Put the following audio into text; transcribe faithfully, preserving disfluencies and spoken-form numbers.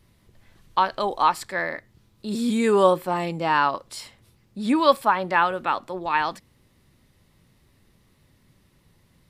Oh, Oscar, you will find out. You will find out about the wild